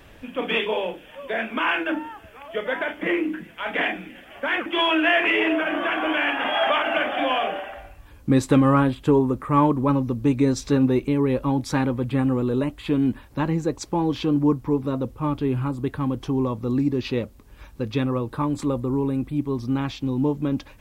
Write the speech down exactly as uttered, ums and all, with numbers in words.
Tobago, then man, you better think again. Thank you, ladies and gentlemen. God bless you all. Mister Maraj told the crowd, one of the biggest in the area outside of a general election, that his expulsion would prove that the party has become a tool of the leadership. The General Council of the ruling People's National Movement